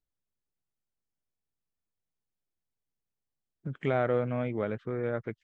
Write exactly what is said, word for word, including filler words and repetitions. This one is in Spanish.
Claro, no, igual eso debe afectar